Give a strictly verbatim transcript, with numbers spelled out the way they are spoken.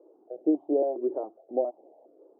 You see here we have more